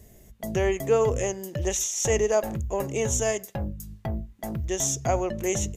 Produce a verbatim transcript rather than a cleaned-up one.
There you go, and let's set it up on inside. Just I will place